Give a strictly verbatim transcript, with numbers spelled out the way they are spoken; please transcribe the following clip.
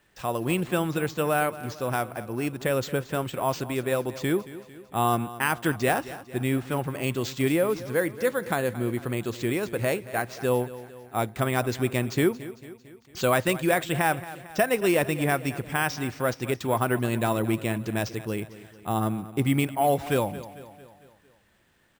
Halloween films that are still out. You still have, I believe the Taylor Swift film should also be available too. Um, After Death, the new film from Angel Studios. It's a very different kind of movie from Angel Studios, but hey, that's still uh, coming out this weekend too. So I think you actually have, technically I think you have the capacity for us to get to a one hundred million dollars weekend domestically, um, if you mean all filmed.